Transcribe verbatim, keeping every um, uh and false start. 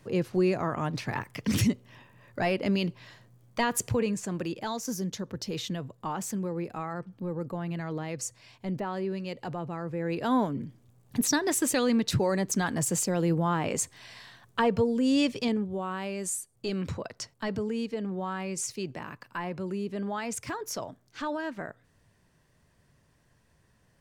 if we are on track, right? I mean, that's putting somebody else's interpretation of us and where we are, where we're going in our lives, and valuing it above our very own. It's not necessarily mature and it's not necessarily wise. I believe in wise input. I believe in wise feedback. I believe in wise counsel. However,